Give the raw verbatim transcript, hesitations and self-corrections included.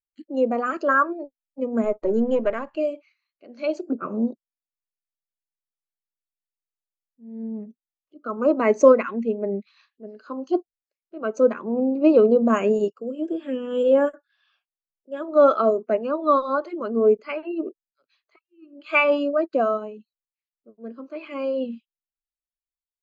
Thích nghe ballad lắm, nhưng mà tự nhiên nghe bài đó cái cảm thấy xúc động. Ừm, chứ còn mấy bài sôi động thì mình mình không thích mấy bài sôi động, ví dụ như bài gì của Hiếu thứ Hai á, Ngáo Ngơ, ừ, bài Ngáo Ngơ á, thấy mọi người thấy thấy hay quá trời, còn mình không thấy hay.